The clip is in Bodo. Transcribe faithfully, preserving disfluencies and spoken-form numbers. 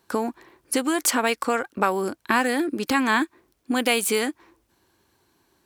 खौ जोबोद साबायखर बावो आरो बिथाङा मोदाइजो